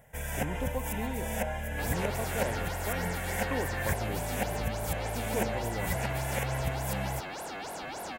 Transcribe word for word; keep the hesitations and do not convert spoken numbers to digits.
Круто поклеил. Мне попалось. Тоже поклеил.